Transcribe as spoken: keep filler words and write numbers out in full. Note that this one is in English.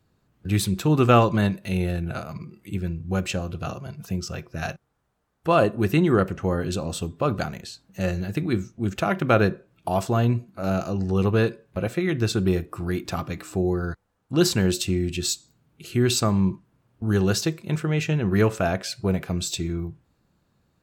do some tool development and um, even web shell development, things like that. But within your repertoire is also bug bounties. And I think we've we've talked about it offline uh, a little bit, but I figured this would be a great topic for listeners to just hear some realistic information and real facts when it comes to